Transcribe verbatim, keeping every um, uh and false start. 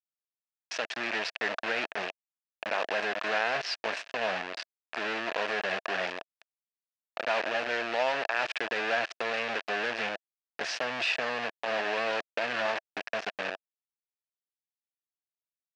Such leaders cared greatly about whether grass or thorns grew over their graves, about whether long after they left the land of the living, the sun shone upon a world better off because of them.